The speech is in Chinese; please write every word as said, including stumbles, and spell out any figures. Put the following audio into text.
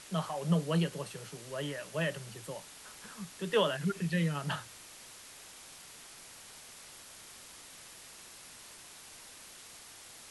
那好，那我也多学书，我也我也这么去做，就对我来说是这样的。